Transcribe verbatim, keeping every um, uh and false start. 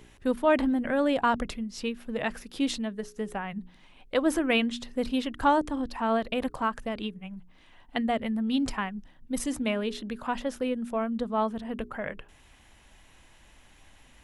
to afford him an early opportunity for the execution of this design, it was arranged that he should call at the hotel at eight o'clock that evening, and that in the meantime Missus Maylie should be cautiously informed of all that had occurred.